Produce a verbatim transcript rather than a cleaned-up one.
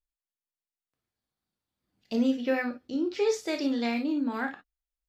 And if you're interested in learning more